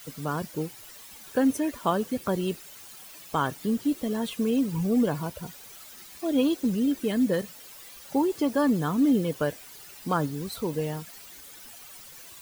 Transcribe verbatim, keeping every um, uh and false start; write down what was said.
इतवार को concert hall के करीब पार्किंग की तलाश में घूम रहा था और एक मील के अंदर कोई जगह ना मिलने पर मायूस हो गया।